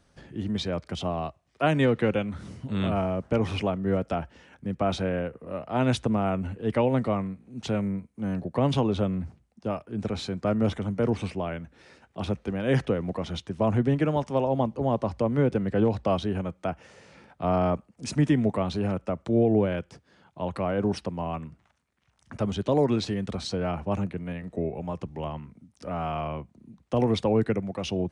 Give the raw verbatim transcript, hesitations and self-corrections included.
ihmisiä, jotka saa äänioikeuden mm. ää, perustuslain myötä, niin pääsee äänestämään, eikä ollenkaan sen niin kuin kansallisen ja intressin tai myöskään sen perustuslain asettamien ehtojen mukaisesti, vaan hyvinkin omalla tavalla oman, omaa tahtoa myöten, mikä johtaa siihen, että ää, Smithin mukaan siihen, että puolueet alkaa edustamaan tämmöisiä taloudellisia intressejä, varsinkin niin kuin omalla tavallaan ää, taloudellista oikeudenmukaisuutta,